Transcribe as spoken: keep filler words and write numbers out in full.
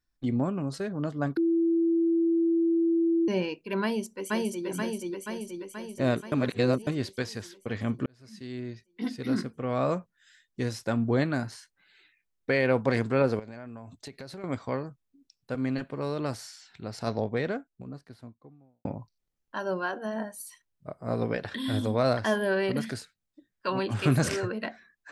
limón, no sé, unas blancas. De crema y especias, y especias, y especias, y especias. Eh, amarillas y especias, por ejemplo, esas sí, sí las he probado y esas están buenas. Pero, por ejemplo, las de habanero no. Si acaso a lo mejor también he probado las, las adobera, unas que son como Adobadas. a- adobera, adobadas. Adobera. Unas que son, Como el queso unas que, adobera.